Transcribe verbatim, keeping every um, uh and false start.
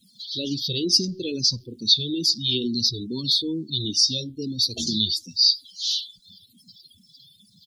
La diferencia entre las aportaciones y el desembolso inicial de los accionistas.